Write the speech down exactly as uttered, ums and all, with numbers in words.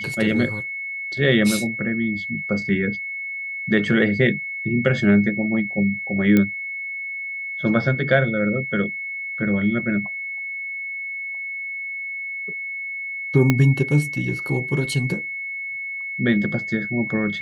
que esté Allá me, mejor. sí, allá me compré mis, mis pastillas. De hecho, es que es impresionante cómo, y cómo, cómo ayudan. Son bastante caras, la verdad, pero, pero valen la pena. Son veinte pastillas como por ochenta. Veinte pastillas como por